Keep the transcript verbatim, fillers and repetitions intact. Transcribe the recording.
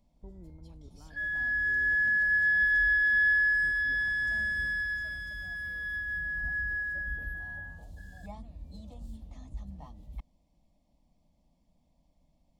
พรุ่งนี้มันวันหยุดราชการหรือยังหยุดยาว약 이백 미터 전방